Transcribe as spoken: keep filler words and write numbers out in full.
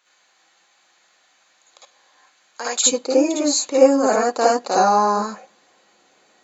а четыре спел ра та та